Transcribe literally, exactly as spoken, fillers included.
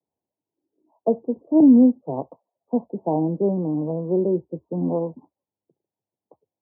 As the three new tracks, Testify and Dreaming were released as singles.